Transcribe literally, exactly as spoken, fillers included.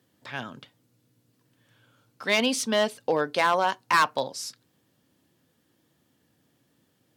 pound. Granny Smith or Gala apples.